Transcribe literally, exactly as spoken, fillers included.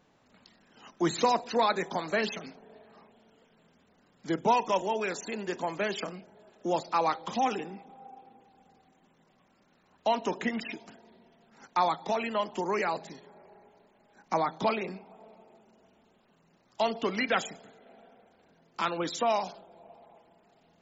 We saw throughout the convention, the bulk of what we have seen in the convention was our calling unto kingship, our calling unto royalty, our calling unto leadership. And we saw